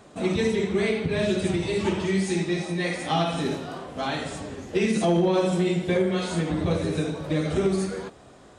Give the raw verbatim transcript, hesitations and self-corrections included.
It gives me great pleasure to be introducing this next artist, right? These awards mean very much to me because it's a, they're close